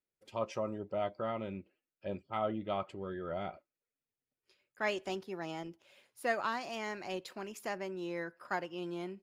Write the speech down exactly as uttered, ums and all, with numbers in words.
touch on your background and, and how you got to where you're at. Great. Thank you, Rand. So I am a twenty-seven year credit union